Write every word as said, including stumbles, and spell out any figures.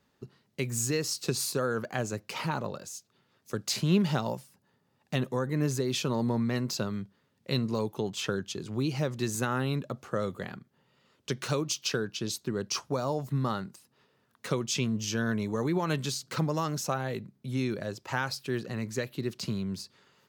exists to serve as a catalyst for team health and organizational momentum in local churches. We have designed a program to coach churches through a twelve-month coaching journey where we want to just come alongside you as pastors and executive teams